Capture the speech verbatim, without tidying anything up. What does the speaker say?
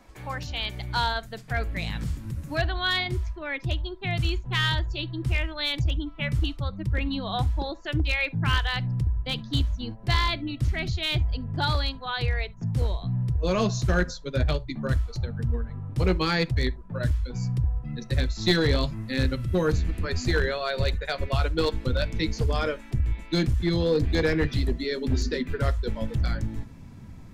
portion of the program. We're the ones who are taking care of these cows, taking care of the land, taking care of people to bring you a wholesome dairy product that keeps you fed, nutritious, and going while you're at school. Well, it all starts with a healthy breakfast every morning. One of my favorite breakfasts is to have cereal, and of course, with my cereal, I like to have a lot of milk with it. It takes a lot of good fuel and good energy to be able to stay productive all the time.